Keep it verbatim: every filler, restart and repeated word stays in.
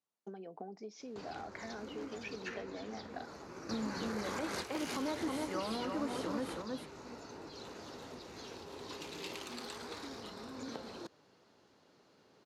那么有攻击性的，看上去都是离得远远的。嗯嗯，哎哎，旁边是熊，这个熊的熊的熊。